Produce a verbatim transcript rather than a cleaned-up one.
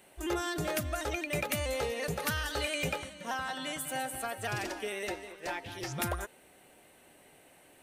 मन बहन गे थाली थाली से सजा के राखी बांध